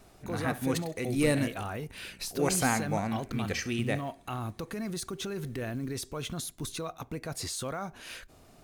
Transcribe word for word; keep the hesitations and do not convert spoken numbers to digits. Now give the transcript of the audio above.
Na hát most egy ilyen országban, mint a svédek. No a tokeny vyskočily v den, kdy společnost spustila aplikaci Sora.